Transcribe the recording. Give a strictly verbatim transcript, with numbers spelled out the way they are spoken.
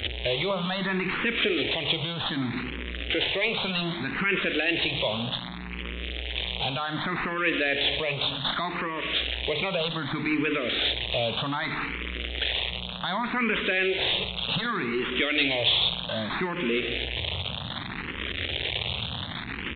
Uh, you have made an exceptional contribution to strengthening the transatlantic bond, and I'm so sorry that Brent Scowcroft was not able to be with us uh, tonight. I also understand Hillary is joining us uh, shortly.